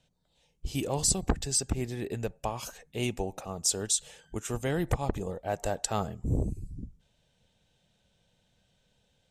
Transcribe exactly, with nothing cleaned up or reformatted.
He also participated in the Bach-Abel concerts, which were very popular at that time.